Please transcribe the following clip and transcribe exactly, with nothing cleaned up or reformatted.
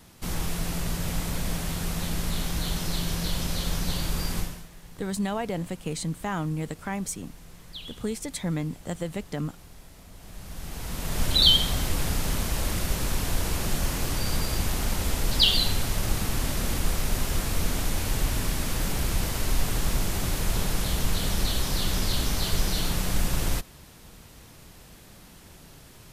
There was no identification found near the crime scene. The police determined that the victim